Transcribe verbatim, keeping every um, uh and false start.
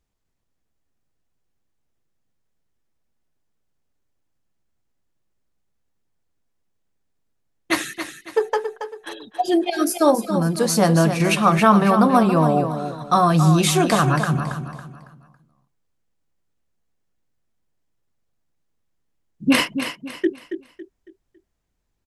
但是那样做可能就显得职场上没有那么有呃仪式感吧，可能。